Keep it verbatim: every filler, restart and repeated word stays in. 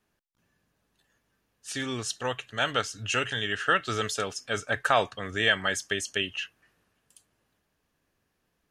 Civil Sprocket members jokingly refer to themselves as a cult on their MySpace page.